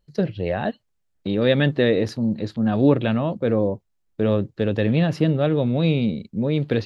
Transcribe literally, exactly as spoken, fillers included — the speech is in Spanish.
¿Esto es real? Y obviamente es un, es una burla, ¿no? Pero, pero, pero termina siendo algo muy, muy impresionante.